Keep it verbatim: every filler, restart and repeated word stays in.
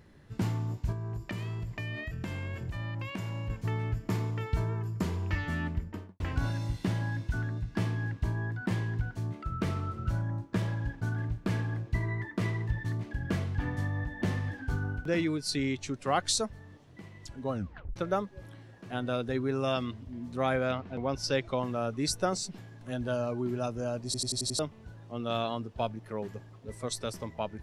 Today you will see two trucks going to Amsterdam, and uh, they will um, drive uh, at one second uh, distance, and uh, we will have uh, this on the on the public road, the first test on public.